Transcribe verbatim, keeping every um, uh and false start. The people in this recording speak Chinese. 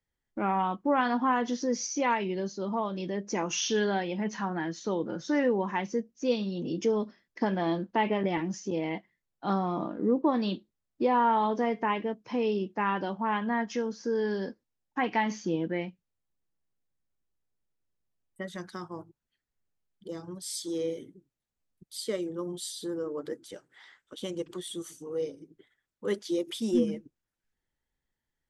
呃，不然的话就是下雨的时候，你的脚湿了也会超难受的，所以我还是建议你就可能带个凉鞋。呃，如果你要再搭一个配搭的话，那就是快干鞋呗。想想看哈，凉鞋，下雨弄湿了我的脚，好像有点不舒服诶，我有洁癖嗯。耶。